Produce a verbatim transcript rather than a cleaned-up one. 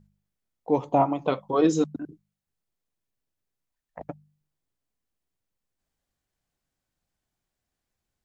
cortar muita coisa.